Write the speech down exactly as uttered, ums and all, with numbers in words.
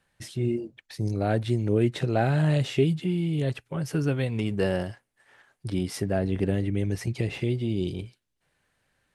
Diz que, tipo assim, lá de noite, lá é cheio de. É tipo essas avenidas de cidade grande mesmo, assim, que é cheio de,